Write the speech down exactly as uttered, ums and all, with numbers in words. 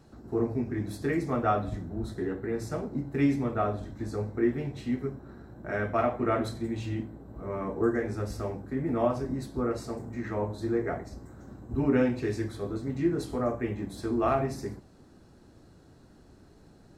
Foram cumpridos três mandados de busca e apreensão e três mandados de prisão preventiva eh, para apurar os crimes de uh, organização criminosa e exploração de jogos ilegais. Durante a execução das medidas, foram apreendidos celulares,